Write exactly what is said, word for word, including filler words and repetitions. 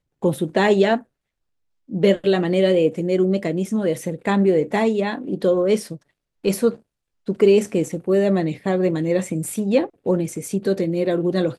con su talla, ver la manera de tener un mecanismo de hacer cambio de talla y todo eso. ¿Eso tú crees que se puede manejar de manera sencilla o necesito tener alguna log-